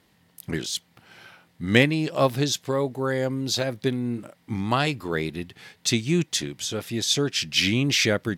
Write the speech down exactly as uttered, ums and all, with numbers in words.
There's many of his programs have been migrated to YouTube. So if you search Gene Shepherd,